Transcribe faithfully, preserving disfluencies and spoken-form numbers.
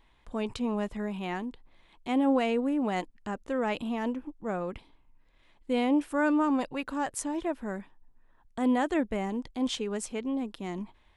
pointing with her hand, and away we went up the right-hand road. Then, for a moment, we caught sight of her. Another bend, and she was hidden again.